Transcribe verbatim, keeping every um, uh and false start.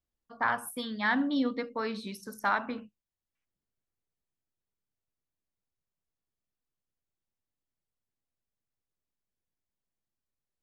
Tá assim, a mil depois disso, sabe?